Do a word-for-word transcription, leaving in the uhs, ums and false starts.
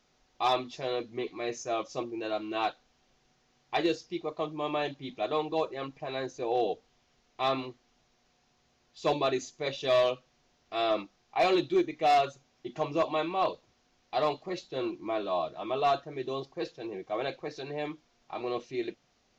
I'm trying to make myself something that I'm not. I just speak what comes to my mind, people. I don't go out there and plan and say, oh, I'm somebody special. Um, I only do it because it comes out my mouth. I don't question my Lord. And my Lord tell me don't question him. Because when I question him, I'm going to feel it.